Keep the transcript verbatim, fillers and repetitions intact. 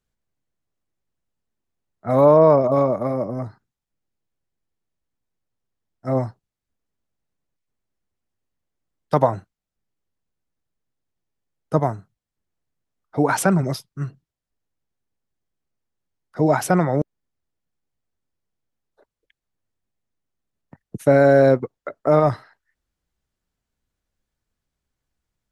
اه اه اه اه اه. طبعا. طبعا. هو احسنهم اصلا. مم. هو احسنهم عموما. ف اه